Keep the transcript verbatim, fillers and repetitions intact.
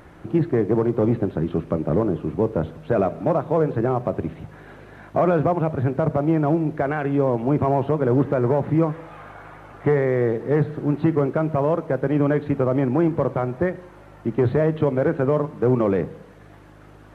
Quis, qué, qué bonito visten ahí sus pantalones, sus botas. O sea, la moda joven se llama Patricia. Ahora les vamos a presentar también a un canario muy famoso que le gusta el gofio, que es un chico encantador que ha tenido un éxito también muy importante y que se ha hecho merecedor de un olé.